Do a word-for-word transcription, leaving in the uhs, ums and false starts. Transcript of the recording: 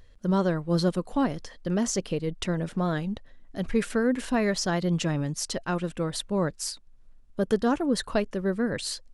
The mother was of a quiet, domesticated turn of mind, and preferred fireside enjoyments to out-of-door sports. But the daughter was quite the reverse.